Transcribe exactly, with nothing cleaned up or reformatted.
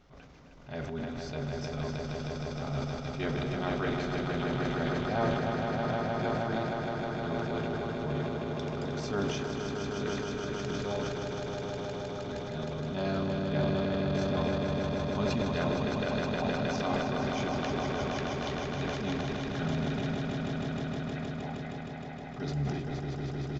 I have Windows seven, so uh, if you have any operating system that you can drag it out, feel free. Hopefully it'll work for you. Search, search result, click download now, download. So once you download that, that software, it should, if you come Prism Break.